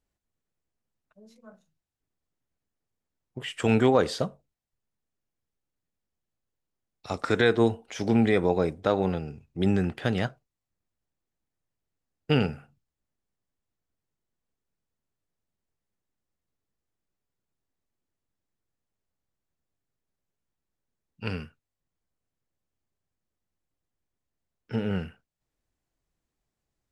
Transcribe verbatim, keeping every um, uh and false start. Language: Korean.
혹시 종교가 있어? 아, 그래도 죽음 뒤에 뭐가 있다고는 믿는 편이야? 응. 응. 응. 응.